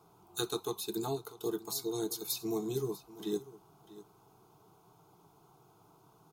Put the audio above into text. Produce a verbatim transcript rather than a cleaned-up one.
Это тот сигнал, который посылается всему миру при